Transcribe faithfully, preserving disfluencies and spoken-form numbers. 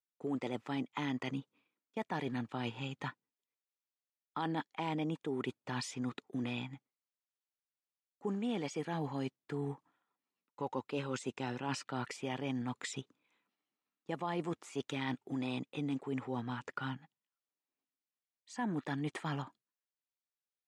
Kuuntele vain ääntäni ja tarinan vaiheita. Anna ääneni tuudittaa sinut uneen. Kun mielesi rauhoittuu, koko kehosi käy raskaaksi ja rennoksi, ja vaivut sikään uneen ennen kuin huomaatkaan. Sammuta nyt valo.